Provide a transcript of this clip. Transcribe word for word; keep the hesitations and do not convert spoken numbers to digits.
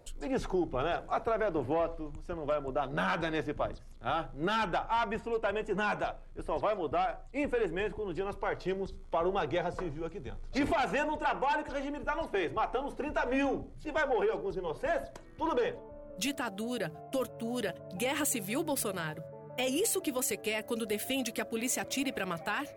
Me desculpa, né? Através do voto, você não vai mudar nada nesse país. Tá? Nada, absolutamente nada. E só vai mudar, infelizmente, quando um dia nós partimos para uma guerra civil aqui dentro. E fazendo um trabalho que o regime militar não fez, matando uns trinta mil. Se vai morrer alguns inocentes, tudo bem. Ditadura, tortura, guerra civil, Bolsonaro? É isso que você quer quando defende que a polícia atire para matar?